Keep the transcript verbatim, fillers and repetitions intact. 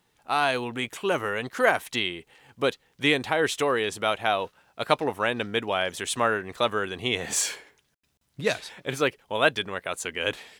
I will be clever and crafty. But the entire story is about how a couple of random midwives are smarter and cleverer than he is. Yes. And it's like, well, that didn't work out so good.